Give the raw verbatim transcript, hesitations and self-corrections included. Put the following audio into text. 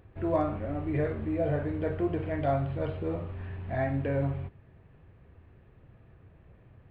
two uh, we have we are having the two different answers, uh, and uh,